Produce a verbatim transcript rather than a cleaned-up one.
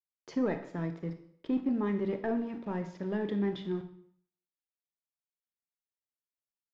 Two-excited. Keep in mind that it only applies to low-dimensional